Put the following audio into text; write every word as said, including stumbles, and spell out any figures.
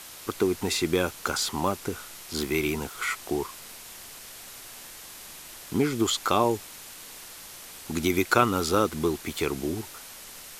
на себя косматых звериных шкур. Между скал, где века назад был Петербург,